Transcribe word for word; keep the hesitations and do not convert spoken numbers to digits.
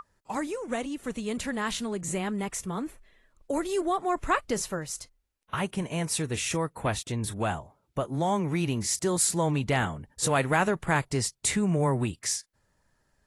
Are you ready for the international exam next month? Or do you want more practice first? I can answer the short questions well, but long readings still slow me down, so I'd rather practice two more weeks.